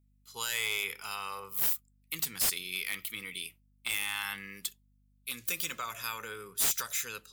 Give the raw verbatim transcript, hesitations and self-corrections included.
play of intimacy and community. And in thinking about how to structure the